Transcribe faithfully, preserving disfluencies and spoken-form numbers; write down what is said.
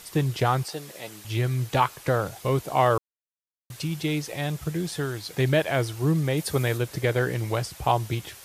Dustin Johnson and Jim Doctor. Both are D Js and producers. They met as roommates when they lived together in West Palm Beach,